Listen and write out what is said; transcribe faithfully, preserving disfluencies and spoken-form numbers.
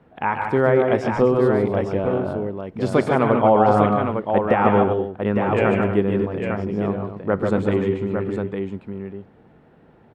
actor, I, I suppose, or like, uh, or like just like kind of an all-around, kind of like all dabble in like trying to get in, like trying to, you know, represent the Asian, represent the Asian community.